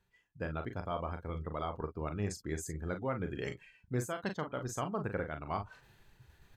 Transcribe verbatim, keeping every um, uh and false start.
දැන් අපි කතා බහ කරන්න බලාපොරොත්තු වෙන්නේ S B S සිංහල ගුවන්විදුලියෙන්. මේ සාකච්ඡාවට අපි සම්බන්ධ කරගන්නවා